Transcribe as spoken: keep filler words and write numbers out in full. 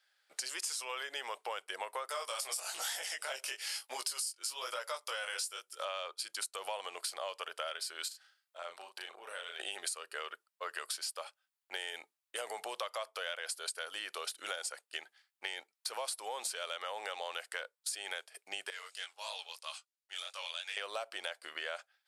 Siis vitsi, sulla oli niin monta pointtia. Mä katsotaan, mä sanon kaikki. Mutta sulla oli tää kattojärjestöt, äh, sit just toi valmennuksen autoritäärisyys, äh, puhuttiin urheilijoiden ihmisoikeuksista, niin ihan kun puhutaan kattojärjestöistä ja liitoista yleensäkin, niin se vastuu on siellä ja meidän ongelma on ehkä siinä, että niitä ei oikein valvota millään tavalla. Ne ei ole läpinäkyviä